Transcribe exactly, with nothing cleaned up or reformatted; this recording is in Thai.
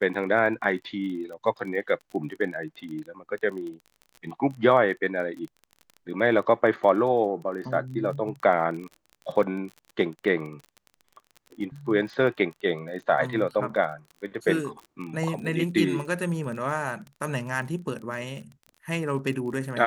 เป็นทางด้าน ไอ ที เราก็คอนเนคกับกลุ่มที่เป็น ไอ ที แล้วมันก็จะมีเป็นกลุ่มย่อยเป็นอะไรอีกหรือไม่เราก็ไป follow บริษัทที่เราต้องการคนเก่งๆอินฟลูเอนเซอร์เก่งๆในสายที่เราต้องการก็จะเป็นในใน LinkedIn มันก็จะมีเหมือนว่าตำแหน่งงานที่เปิดไว้ให้เราไปดูด้วยใช่ไหม